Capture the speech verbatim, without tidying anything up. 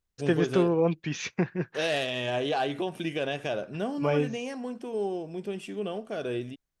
ter visto Coisa. One Piece. É, aí, aí complica, né, cara? Não, não, ele Mas nem é muito, muito antigo, não, cara. Ele